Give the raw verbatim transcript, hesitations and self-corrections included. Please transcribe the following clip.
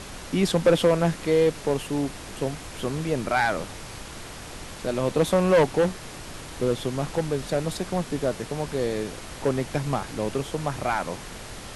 Y son personas que por su son, son bien raros. O sea, los otros son locos, pero son más convencionales. No sé cómo explicarte, es como que conectas más. Los otros son más raros.